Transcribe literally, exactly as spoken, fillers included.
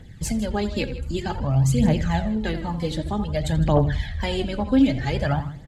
星嘅威脅以及俄羅斯喺太空對抗技術方面嘅進步，係美國官員喺度咯。